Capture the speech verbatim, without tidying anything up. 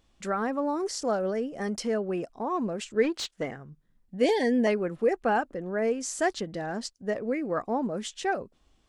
drive along slowly until we almost reached them. Then they would whip up and raise such a dust that we were almost choked.